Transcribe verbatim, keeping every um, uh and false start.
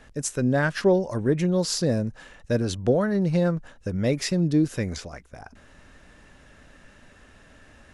It's the natural, original sin that is born in him that makes him do things like that.